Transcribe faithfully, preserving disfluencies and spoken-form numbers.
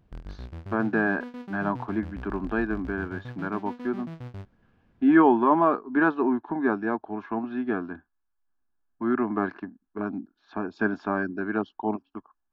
Ben de melankolik bir durumdaydım. Böyle resimlere bakıyordum. İyi oldu ama biraz da uykum geldi ya. Konuşmamız iyi geldi. Uyurum belki. Ben sa- senin sayende biraz konuştuk.